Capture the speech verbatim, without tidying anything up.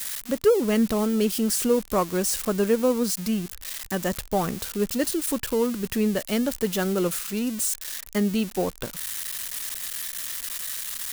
The two went on making slow progress, for the river was deep at that point, with little foothold between the end of the jungle of reeds and deep water.